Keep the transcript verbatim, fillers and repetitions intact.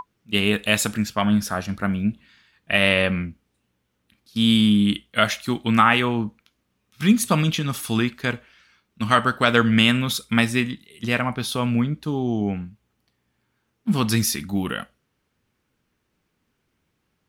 e aí essa é a principal mensagem pra mim, é que eu acho que o, o Niall, principalmente no Flickr, no Harper Quedder menos, mas ele, ele era uma pessoa muito, não vou dizer insegura,